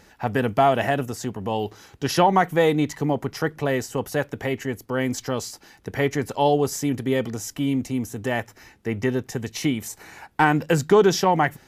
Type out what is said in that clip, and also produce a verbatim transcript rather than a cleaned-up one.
have been about ahead of the Super Bowl. Does Sean McVay need to come up with trick plays to upset the Patriots' brains trust? The Patriots always seem to be able to scheme teams to death. They did it to the Chiefs. And as good as Sean McVay